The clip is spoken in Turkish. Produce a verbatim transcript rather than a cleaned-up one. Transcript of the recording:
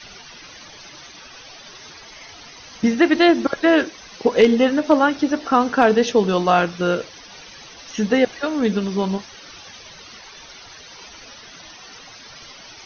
Bizde bir de böyle ko- ellerini falan kesip kan kardeş oluyorlardı. Siz de yapıyor muydunuz onu?